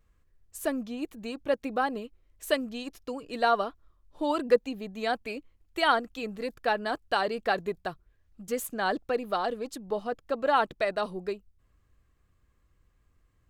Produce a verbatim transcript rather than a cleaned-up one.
ਸੰਗੀਤ ਦੀ ਪ੍ਰਤਿਭਾ ਨੇ ਸੰਗੀਤ ਤੋਂ ਇਲਾਵਾ ਹੋਰ ਗਤੀਵਿਧੀਆਂ 'ਤੇ ਧਿਆਨ ਕੇਂਦਰਤ ਕਰਨਾ ਤਾਰੇ ਕਰ ਦਿੱਤਾ, ਜਿਸ ਨਾਲ ਪਰਿਵਾਰ ਵਿੱਚ ਬਹੁਤ ਘਬਰਾਹਟ ਪੈਦਾ ਹੋ ਗਈ।